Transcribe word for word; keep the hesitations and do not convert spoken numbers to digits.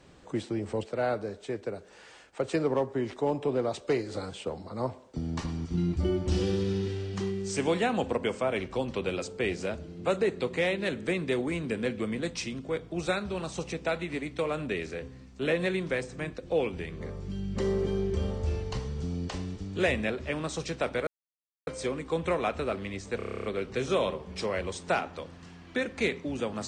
acquisto di infostrade, eccetera, facendo proprio il conto della spesa, insomma, no? Se vogliamo proprio fare il conto della spesa, va detto che Enel vende Wind nel duemilacinque usando una società di diritto olandese, l'Enel Investment Holding. L'Enel è una società per azioni controllata dal Ministero del Tesoro, cioè lo Stato. Perché usa una